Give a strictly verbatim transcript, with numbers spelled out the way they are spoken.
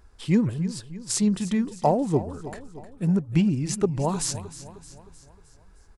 Humans seem to do all the work, and the bees the bossing.